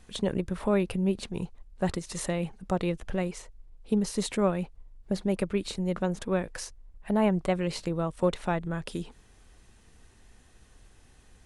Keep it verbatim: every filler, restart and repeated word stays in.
Fortunately, before he can reach me, that is to say, the body of the place, he must destroy, must make a breach in the advanced works, and I am devilishly well fortified, Marquis.